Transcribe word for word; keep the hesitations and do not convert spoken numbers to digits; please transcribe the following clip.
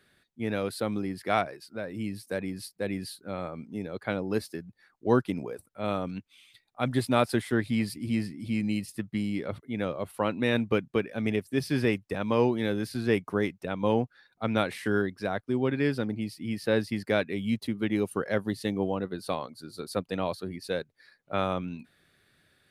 you know, some of these guys that he's that he's that he's um, you know, kind of listed working with. Um, I'm just not so sure he's he's he needs to be a, you know, a front man, but but I mean, if this is a demo, you know, this is a great demo. I'm not sure exactly what it is. I mean, he's he says he's got a YouTube video for every single one of his songs is something also he said. Um,